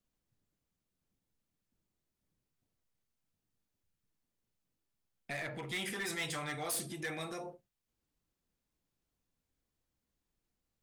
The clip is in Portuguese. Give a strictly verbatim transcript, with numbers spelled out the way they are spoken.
É é porque, infelizmente, é um negócio que demanda.